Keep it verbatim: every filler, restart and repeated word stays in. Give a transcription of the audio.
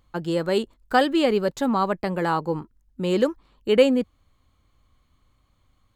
ஆகியவை கல்வியறிவற்ற மாவட்டங்களாகும், மேலும் இடைநிற்ற்